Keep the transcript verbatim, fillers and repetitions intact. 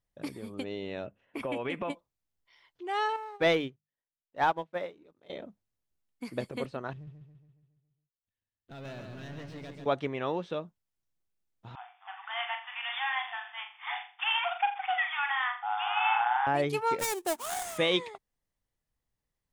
Ay, Dios mío. Como Bebop, No. Faye. Te amo, Faye, Dios mío. De este personaje. A ver, no es de chica. Joaquín no uso. ¿En Ay, qué qué momento? fake